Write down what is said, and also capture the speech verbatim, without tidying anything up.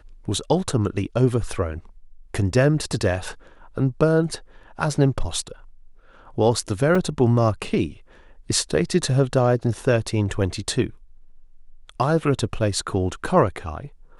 was ultimately overthrown, condemned to death, and burnt as an impostor, whilst the veritable Marquis is stated to have died in thirteen twenty-two, either at a place called Korekei